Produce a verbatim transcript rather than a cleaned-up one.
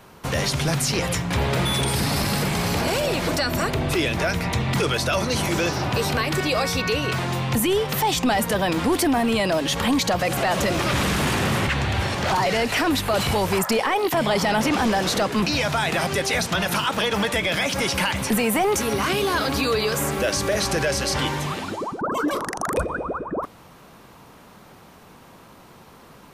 ist platziert. Hey, guter Fang. Vielen Dank. Du bist auch nicht übel. Ich meinte die Orchidee. Sie, Fechtmeisterin, gute Manieren und Sprengstoffexpertin. Beide Kampfsportprofis, die einen Verbrecher nach dem anderen stoppen. Ihr beide habt jetzt erstmal eine Verabredung mit der Gerechtigkeit. Sie sind Delilah und Julius. Das Beste, das es gibt.